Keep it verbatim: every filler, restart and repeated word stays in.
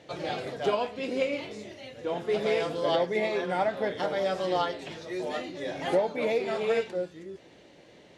Don't be hating. Don't be hating. Don't be hating. Not on Christmas. Have I ever lied to you before? Don't be hating on Christmas.